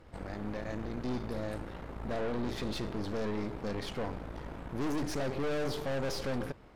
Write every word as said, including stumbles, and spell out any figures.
and, and indeed uh, the relationship is very, very strong. Visits like yours further strengthen